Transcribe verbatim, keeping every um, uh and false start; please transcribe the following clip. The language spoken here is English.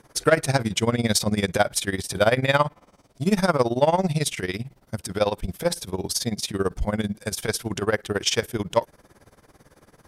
It's great to have you joining us on the ADAPT series today. Now, you have a long history of developing festivals since you were appointed as Festival Director at Sheffield.